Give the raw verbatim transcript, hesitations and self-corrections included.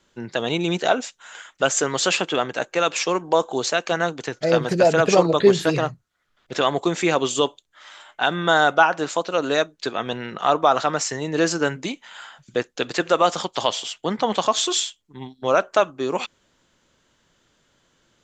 من تمانين ل مية ألف. بس المستشفى بتبقى متأكدة بشربك وسكنك، بتتك... ايوه، بتبقى متكفلة بتبقى بشربك مقيم وسكنك. فيها. بتبقى مقيم فيها بالظبط. اما بعد الفتره اللي هي بتبقى من اربع لخمس سنين ريزيدنت دي، بت... بتبدا بقى تاخد تخصص، وانت متخصص مرتب بيروح